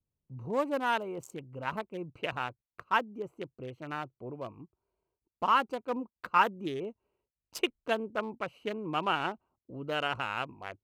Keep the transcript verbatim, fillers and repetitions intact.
भोजनालयस्य ग्राहकेभ्यः खाद्यस्य प्रेषणात् पूर्वं पाचकं खाद्ये छिक्कन्तं पश्यन् मम उदरः मथितः।